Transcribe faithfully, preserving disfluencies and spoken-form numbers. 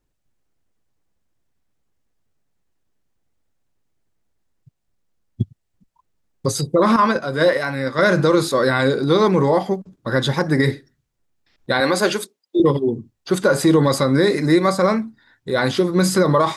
بس الصراحة عمل أداء يعني غير الدوري السعودي، يعني لولا مروحه ما كانش حد جه. يعني مثلا شفت تأثيره هو، شوف تأثيره مثلا ليه ليه مثلا. يعني شوف ميسي لما راح